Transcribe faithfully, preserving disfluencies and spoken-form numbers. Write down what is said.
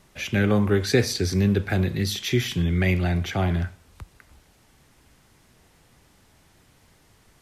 no longer exists as an independent institution in mainland China.